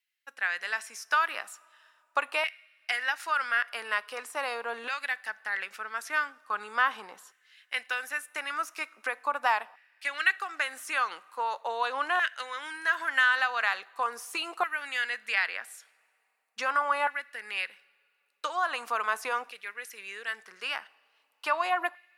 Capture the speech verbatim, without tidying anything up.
a través de las historias, porque es la forma en la que el cerebro logra captar la información con imágenes. Entonces tenemos que recordar que una convención co- o una, una jornada laboral con cinco reuniones diarias, yo no voy a retener toda la información que yo recibí durante el día. ¿Qué voy a recordar?